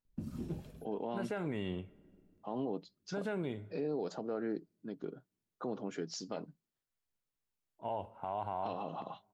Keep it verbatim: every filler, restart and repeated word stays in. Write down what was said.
我我那像你，好像我那像你，哎，我差不多要去那个跟我同学吃饭了。哦，好啊好啊，好好好。